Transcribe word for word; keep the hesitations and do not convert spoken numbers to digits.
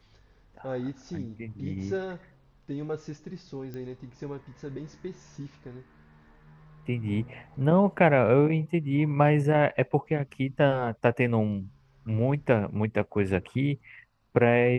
Aí sim, Entendi. pizza tem umas restrições aí, né? Tem que ser uma pizza bem específica, né? Entendi. Não, cara, eu entendi, mas é, é porque aqui tá, tá tendo um- muita, muita coisa aqui para